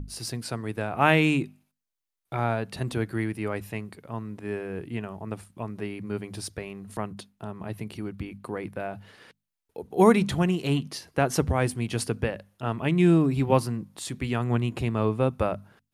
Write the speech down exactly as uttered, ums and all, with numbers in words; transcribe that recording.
succinct summary there. I uh, tend to agree with you. I think on the you know on the on the moving to Spain front, um, I think he would be great there. Already twenty-eight. That surprised me just a bit. Um, I knew he wasn't super young when he came over, but